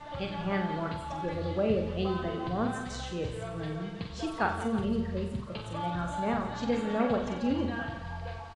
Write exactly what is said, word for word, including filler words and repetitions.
If Hannah wants to give it away, if anybody wants it, she explained. She's got so many crazy books in the house now, she doesn't know what to do with them.